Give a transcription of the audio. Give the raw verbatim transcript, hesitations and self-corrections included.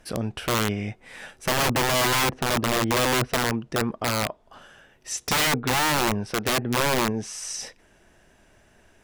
on tray. Some of them are red, some of them are yellow, some of them are still green. So that means